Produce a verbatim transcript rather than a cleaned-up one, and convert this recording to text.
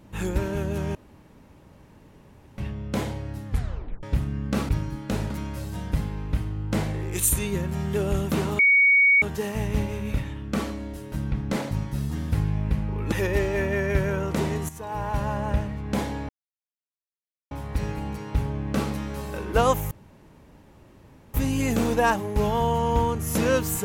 It's the end of your day, held inside a love for you that won't subside.